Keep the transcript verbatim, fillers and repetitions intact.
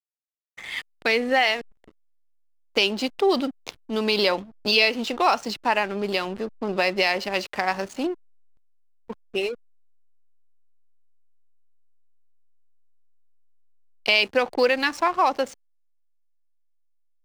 Pois é, tem de tudo no milhão. E a gente gosta de parar no milhão, viu? Quando vai viajar de carro assim. E- É, e procura na sua rota